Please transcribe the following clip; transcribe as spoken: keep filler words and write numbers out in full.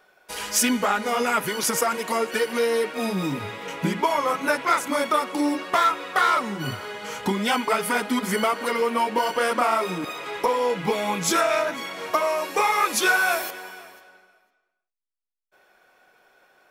Simba dans la vie, c'est ça Nicole T V pour. Les bolons n'est pas moi tant coup papa. Kounyam pral faire toute vie m'après le nom bon père ba. Oh bon Dieu, oh bon Dieu.